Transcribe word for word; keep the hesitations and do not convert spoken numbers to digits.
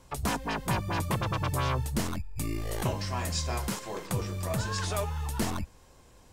Don't try and stop the foreclosure process. So